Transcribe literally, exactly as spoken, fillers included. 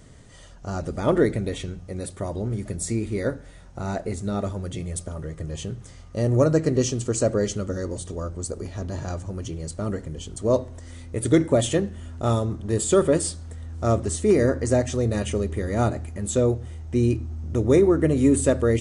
Uh, the boundary condition in this problem, you can see here, uh, is not a homogeneous boundary condition. And one of the conditions for separation of variables to work was that we had to have homogeneous boundary conditions. Well, it's a good question. Um, the surface of the sphere is actually naturally periodic. And so the, the way we're going to use separation